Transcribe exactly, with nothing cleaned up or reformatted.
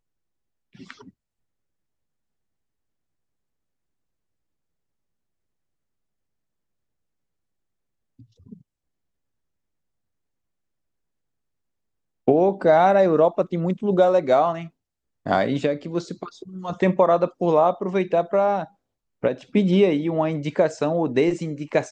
Pô, cara, a Europa tem muito lugar legal, né? Aí, já que você passou uma temporada por lá, aproveitar para para te pedir aí uma indicação ou desindicação